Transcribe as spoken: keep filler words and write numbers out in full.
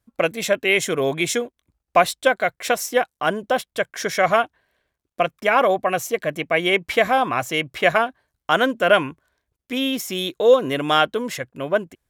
प्रतिशतेषु रोगिषु पश्चकक्षस्य अन्तश्चक्षुषः प्रत्यारोपणस्य कतिपयेभ्यः मासेभ्यः अनन्तरं पी सी ओ निर्मातुं शक्नुवन्ति।